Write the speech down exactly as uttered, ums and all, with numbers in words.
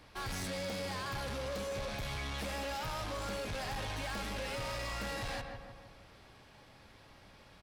Hace algo, quiero volverte a ver.